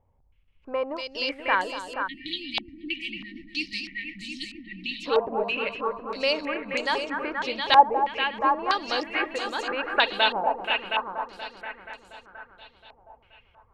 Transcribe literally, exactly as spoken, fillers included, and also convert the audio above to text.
ਮੈਨੂੰ ਇਸ ਸਾਲ ਛੋਟ ਮਿਲੀ ਹੈ। ਮੈਂ ਹੁਣ ਬਿਨਾਂ ਕਿਸੇ ਚਿੰਤਾ ਦੇ ਜਿੰਨੀਆਂ ਮਰਜ਼ੀ ਫਿਲਮਾਂ ਦੇਖ ਸਕਦਾ ਹਾਂ।